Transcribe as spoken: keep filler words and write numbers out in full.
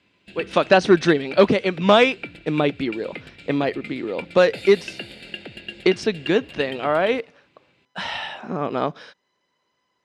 Wait, fuck, that's for dreaming. Okay, it might, it might be real. It might be real, but it's, it's a good thing, all right? I don't know.